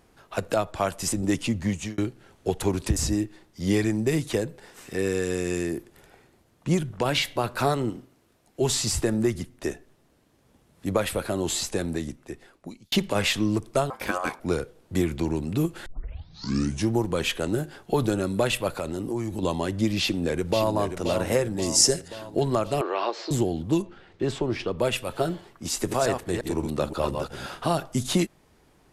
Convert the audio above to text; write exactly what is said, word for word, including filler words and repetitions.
Hatta partisindeki gücü, otoritesi yerindeyken e, bir başbakan o sistemde gitti. Bir başbakan o sistemde gitti. Bu iki başlılıktan kaynaklı bir durumdu. Cumhurbaşkanı o dönem başbakanın uygulama, girişimleri, bağlantılar her neyse onlardan rahatsız oldu ve sonuçta başbakan istifa etmek durumunda kaldı. Ha iki